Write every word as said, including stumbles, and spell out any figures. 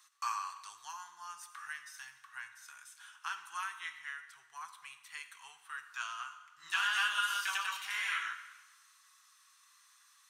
Ah, the long-lost prince and princess. I'm glad you're here to watch me take over the... None of us don't care!